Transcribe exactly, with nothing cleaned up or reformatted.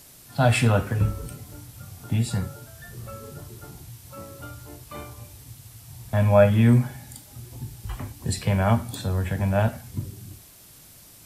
It's actually like pretty decent. N Y U just came out, so we're checking that.